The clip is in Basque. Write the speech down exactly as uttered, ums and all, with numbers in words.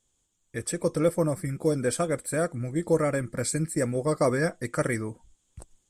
Etxeko telefono finkoen desagertzeak mugikorraren presentzia mugagabea ekarri du.